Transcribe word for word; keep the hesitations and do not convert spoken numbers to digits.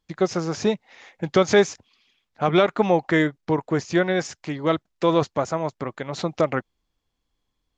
y cosas así. Entonces, hablar como que por cuestiones que igual todos pasamos, pero que no son tan